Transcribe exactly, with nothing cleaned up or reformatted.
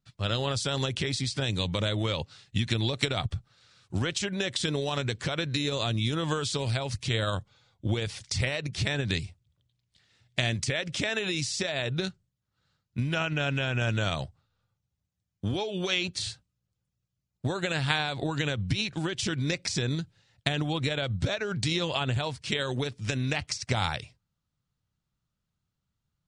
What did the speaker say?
I don't want to sound like Casey Stengel, but I will. You can look it up. Richard Nixon wanted to cut a deal on universal health care with Ted Kennedy. And Ted Kennedy said, no, no, no, no, no. We'll wait. We're going to have, we're going to beat Richard Nixon, and we'll get a better deal on health care with the next guy.